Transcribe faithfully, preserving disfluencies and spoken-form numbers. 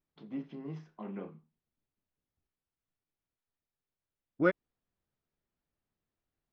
qui définissent un homme. Ouais,